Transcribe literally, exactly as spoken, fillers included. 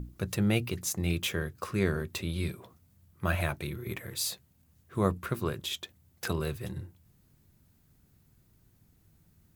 but to make its nature clearer to you, my happy readers, who are privileged to live in